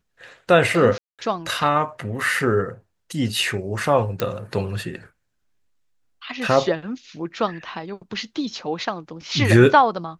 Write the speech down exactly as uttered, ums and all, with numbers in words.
但是状态，它不是地球上的东西，它是它悬浮状态，又不是地球上的东西，是人你觉得造的吗？